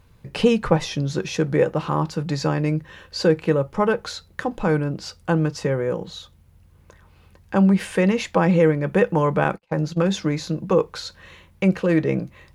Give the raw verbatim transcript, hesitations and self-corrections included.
Key questions that should be at the heart of designing circular products, components and materials. And we finish by hearing a bit more about Ken's most recent books, including